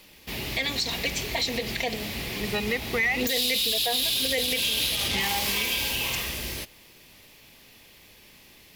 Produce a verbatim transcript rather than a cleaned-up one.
انا وصاحبتي عشان بنتكلم مذنبكوا يعني مذنبنا فاهمه مذنبنا يعني